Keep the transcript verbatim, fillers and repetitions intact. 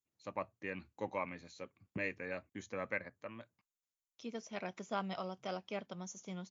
sapattien kokoamisessa meitä ja ystäväperhettämme. Kiitos Herra, että saamme olla täällä kertomassa sinusta